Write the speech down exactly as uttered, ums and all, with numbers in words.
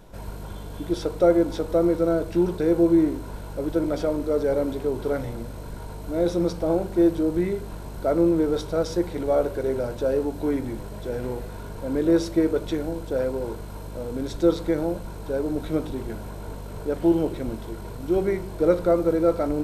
क्योंकि सत्ता के सत्ता में इतना चूर थे, वो भी अभी तक नशा उनका जयराम जी का उतरा नहीं है। मैं समझता हूँ कि जो भी कानून व्यवस्था से खिलवाड़ करेगा, चाहे वो कोई भी हो, चाहे वो एम एल एज़ के बच्चे हों, चाहे वो मिनिस्टर्स के हों, चाहे वो मुख्यमंत्री के हों या पूर्व मुख्यमंत्री के, जो भी गलत काम करेगा कानून